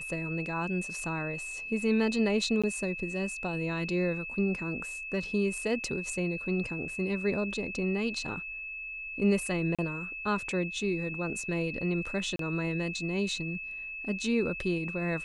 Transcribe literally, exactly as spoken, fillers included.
say on the gardens of Cyrus, his imagination was so possessed by the idea of a quincunx that he is said to have seen a quincunx in every object in nature. In the same manner, after a Jew had once made an impression on my imagination, a Jew appeared wherever